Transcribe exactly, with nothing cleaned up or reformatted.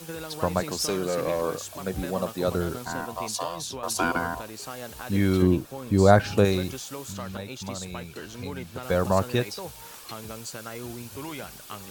It's from Michael Saylor or maybe one of the other uh, songs where you you actually make money in the bear market